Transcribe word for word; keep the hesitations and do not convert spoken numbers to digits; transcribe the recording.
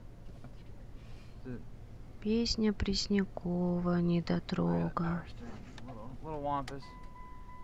Песня Преснякова «Недотрога».